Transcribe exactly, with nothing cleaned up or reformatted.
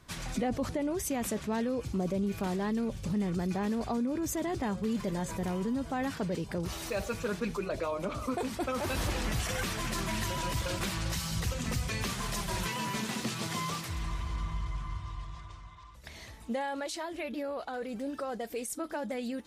د پښتنو سیاستوالو، مدني فعالانو، هنرمندانو او نورو سره د هغوی د لاس راوړنو په اړه خبرې کوو. سیاست سره بالکل لگاو نه. د مشال ریډیو اوریدونکو د فیسبوک او د یوټیوب